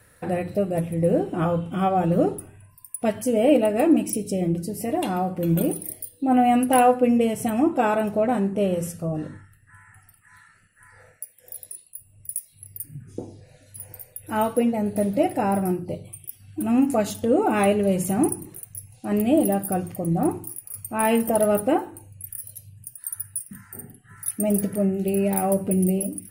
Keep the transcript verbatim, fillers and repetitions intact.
గరిటెతో గరిటెడు ఆవాలు పచ్చివే ఇలాగా మిక్సీ చేయండి. చూసారా ఆవపిండి, మనం ఎంత ఆవపిండి వేసామో కారం కూడా అంతే వేసుకోవాలి. ఆవపిండి ఎంత అంటే కారం అంతే. మనం ఫస్ట్ ఆయిల్ వేసాం, అన్నీ ఇలా కలుపుకుందాం. ఆయిల్ తర్వాత మెంతిపిండి, ఆవపిండి,